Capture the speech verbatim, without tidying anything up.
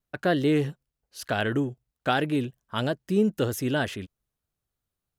ताका लेह, स्कार्दू, कारगिल हांगा तीन तहसिलां आशिल्लीं.